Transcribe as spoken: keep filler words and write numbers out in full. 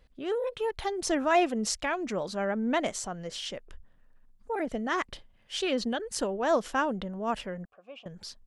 You and your ten surviving scoundrels are a menace on this ship. More than that, she is none so well found in water and provisions.